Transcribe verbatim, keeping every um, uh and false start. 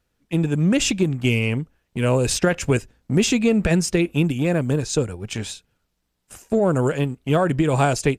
into the Michigan game, you know, a stretch with Michigan, Penn State, Indiana, Minnesota, which is four in a row, and you already beat Ohio State